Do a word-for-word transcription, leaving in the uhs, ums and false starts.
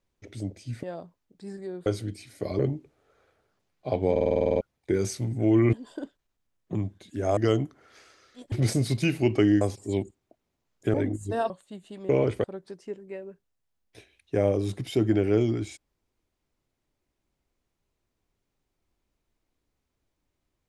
Ein bisschen tief. Ja, diese, Ich weiß nicht, wie tief wir atmen, aber der ist wohl und ja, gegangen. Ein bisschen zu tief runtergegangen. Also, ja, denken es Sie. wäre auch viel, viel Ja, mehr ich weiß. verrückte Tiere gäbe. Ja, also es gibt ja generell, ich